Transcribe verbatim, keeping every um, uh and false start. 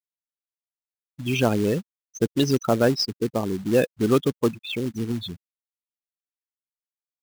Du Jarrier, cette mise au travail se fait par le biais de l'autoproduction dirigée.